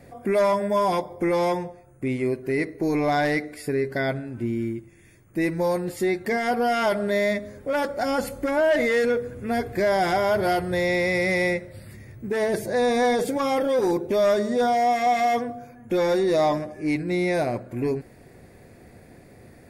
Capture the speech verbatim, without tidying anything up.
Plong moblong piyuti pulaik Sri Kandi timun sigarane lat asbail negarane This is waru doyong doyong ini ya belum